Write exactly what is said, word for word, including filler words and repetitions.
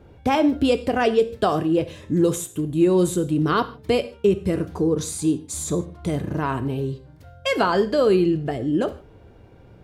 Tempi e traiettorie, lo studioso di mappe e percorsi sotterranei. Evaldo il Bello